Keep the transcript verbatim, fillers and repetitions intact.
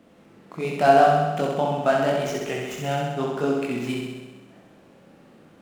Kuih talam tepung pandan is a traditional local cuisine.